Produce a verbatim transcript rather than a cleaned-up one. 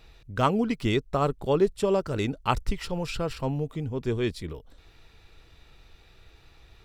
গাঙ্গুলিকে তাঁর কলেজ চলাকালীন আর্থিক সমস্যার সম্মুখীন হতে হয়েছিল।